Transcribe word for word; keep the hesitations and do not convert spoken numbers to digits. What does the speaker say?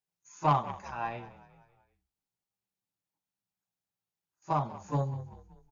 放开，放风，